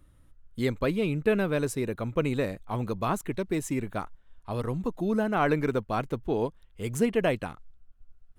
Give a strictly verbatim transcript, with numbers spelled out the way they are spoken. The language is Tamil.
என் பையன் இன்டர்னா வேலை செய்யற கம்பெனில அவங்க பாஸ் கிட்ட பேசியிருக்கான், அவர் ரொம்ப கூலான ஆளுங்கறத பார்த்தப்போ எக்ஸைட்டட் ஆயிட்டான்.